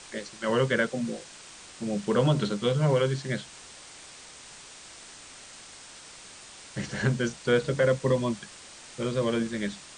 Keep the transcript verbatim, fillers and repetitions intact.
Me decía mi abuelo que era como, como puro monte, o sea, todos los abuelos dicen eso. Entonces, todo esto que era puro monte, todos los abuelos dicen eso.